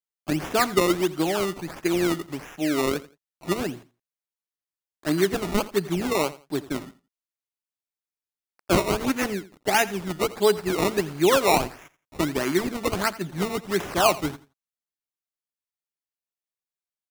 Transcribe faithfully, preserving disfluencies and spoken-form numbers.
And someday you're going to stand before him. And you're going to have to deal with him. Or even, guys, as you look towards the end of your life someday, you're even going to have to deal with yourself.